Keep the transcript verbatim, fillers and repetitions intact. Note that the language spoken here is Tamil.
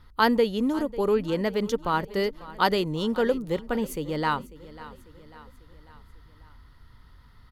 அந்த இன்னொரு பொருள் என்னவென்று பார்த்து அதை நீங்களும் விற்பனை செய்யலாம்.